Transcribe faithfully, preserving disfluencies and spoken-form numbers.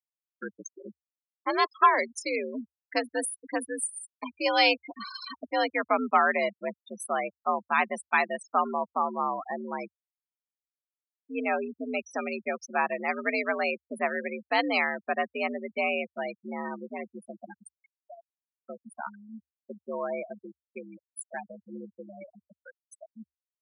And that's hard too, because this, because this, I feel like, I feel like you're bombarded with just like, oh, buy this, buy this, FOMO, FOMO, and like, you know, you can make so many jokes about it, and everybody relates because everybody's been there. But at the end of the day, it's like, nah, we gotta do something else. Focus on the joy of the experience rather than the joy of the person.